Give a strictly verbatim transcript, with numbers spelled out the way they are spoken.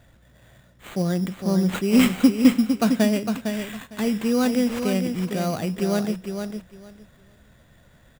foreign diplomacy, but, but I do understand ego. I do understand.